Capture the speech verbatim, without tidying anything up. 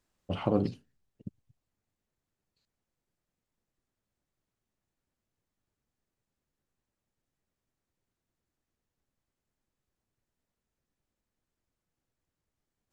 المرحلة دي.